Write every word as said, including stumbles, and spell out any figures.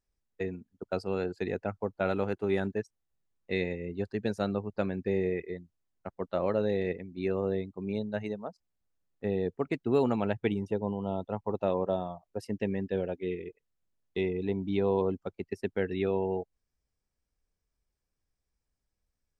en tu caso eh, sería transportar a los estudiantes. Eh, yo estoy pensando justamente en transportadora de envío de encomiendas y demás, eh, porque tuve una mala experiencia con una transportadora recientemente, ¿verdad? Que eh, el envío, el paquete se perdió